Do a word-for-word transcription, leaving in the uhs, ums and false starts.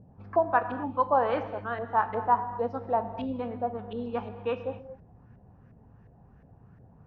compartir un poco de eso, ¿no? De, esa, de, esas, de esos plantines, de esas semillas, esquejes